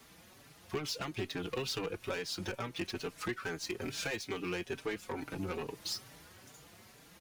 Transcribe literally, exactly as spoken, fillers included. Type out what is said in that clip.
Pulse amplitude also applies to the amplitude of frequency and phase-modulated waveform envelopes.